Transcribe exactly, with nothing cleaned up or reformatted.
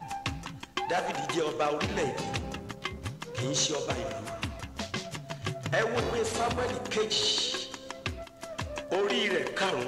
Dáfídì jẹ́ ọba orílẹ̀-èdè kì í ṣe ọba ìlú. Ẹ wo ìwé Sámúẹ́lì kejì orí rẹ̀ karùn-ún.